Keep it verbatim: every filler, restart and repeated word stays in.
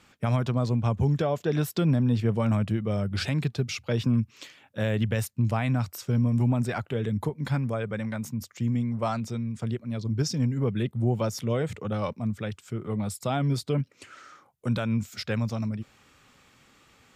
Wir haben heute mal so ein paar Punkte auf der Liste, nämlich wir wollen heute über Geschenketipps sprechen, äh, die besten Weihnachtsfilme und wo man sie aktuell denn gucken kann, weil bei dem ganzen Streaming-Wahnsinn verliert man ja so ein bisschen den Überblick, wo was läuft oder ob man vielleicht für irgendwas zahlen müsste. Und dann stellen wir uns auch nochmal die